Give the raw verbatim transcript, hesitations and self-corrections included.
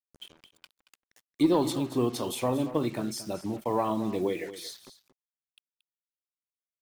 It also includes Australian pelicans that move around in the waters.